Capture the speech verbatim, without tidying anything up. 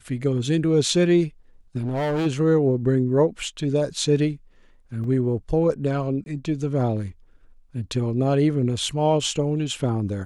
If he goes into a city, then all Israel will bring ropes to that city, and we will pull it down into the valley until not even a small stone is found there.